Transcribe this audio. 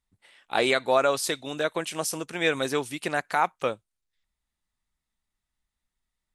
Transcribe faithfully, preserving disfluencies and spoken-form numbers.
Aí agora o segundo é a continuação do primeiro, mas eu vi que na capa